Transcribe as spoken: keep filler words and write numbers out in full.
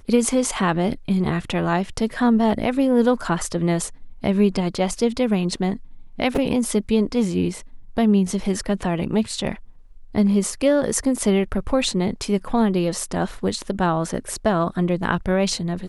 It is his habit in afterlife to combat every little costiveness, every digestive derangement, every incipient disease by means of his cathartic mixture, and his skill is considered proportionate to the quantity of stuff which the bowels expel under the operation of